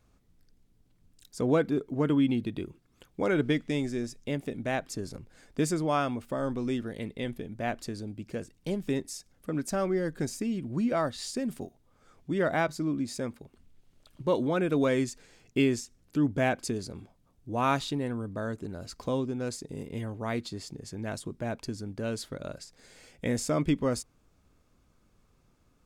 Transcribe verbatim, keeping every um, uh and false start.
So what do, what do we need to do? One of the big things is infant baptism. This is why I'm a firm believer in infant baptism, because infants, from the time we are conceived, we are sinful. We are absolutely sinful. But one of the ways is through baptism, washing and rebirthing us, clothing us in, in righteousness. And that's what baptism does for us. And some people are